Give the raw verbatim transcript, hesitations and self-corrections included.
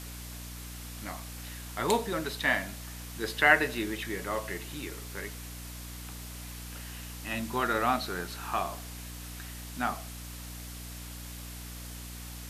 Now, I hope you understand the strategy which we adopted here, correct? And got our answer as half. Now,